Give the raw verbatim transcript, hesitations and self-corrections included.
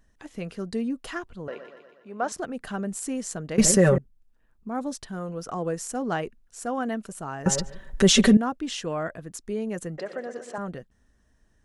I think he'll do you capitally. You must let me come and see someday soon. Marvel's tone was always so light, so unemphasized, that she could not be sure of its being as indifferent as it sounded.